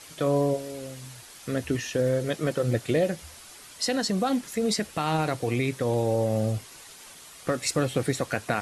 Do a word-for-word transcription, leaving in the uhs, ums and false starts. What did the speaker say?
το, με, τους, με, με τον Leclerc σε ένα συμβάν που θύμισε πάρα πολύ το, τις πρώτες στροφές στο Κατάρ.